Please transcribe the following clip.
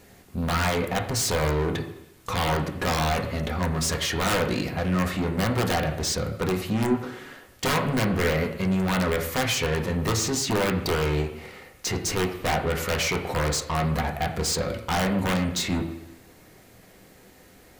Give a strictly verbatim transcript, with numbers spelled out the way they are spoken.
my episode called God and Homosexuality. I don't know if you remember that episode, but if you don't remember it and you want a refresher, then this is your day to take that refresher course on that episode. I'm going to